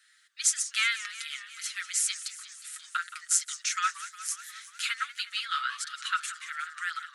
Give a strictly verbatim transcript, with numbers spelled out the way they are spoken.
Missus Gamblerkin, with her receptacle for unconsidered trifles, cannot be realised apart from her umbrella.